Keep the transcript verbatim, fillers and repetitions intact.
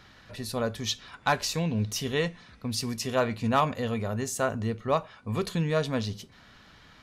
Appuyez sur la touche action, donc tirer, comme si vous tirez avec une arme, et regardez, ça déploie votre nuage magique.